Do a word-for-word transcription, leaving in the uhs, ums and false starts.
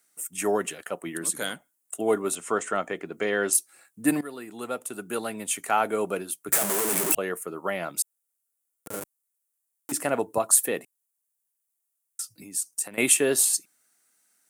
Georgia a couple years okay. ago. Floyd was a first-round pick of the Bears. Didn't really live up to the billing in Chicago, but has become a really good player for the Rams. He's kind of a Bucs fit. He's tenacious,